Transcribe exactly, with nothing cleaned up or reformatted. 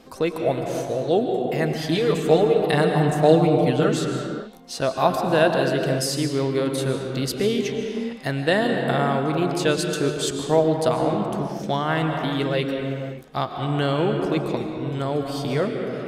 Click on follow, and here following and unfollowing users. So after that, as you can see, we'll go to this page, and then uh, we need just to scroll down to find the like uh, no, click on no here,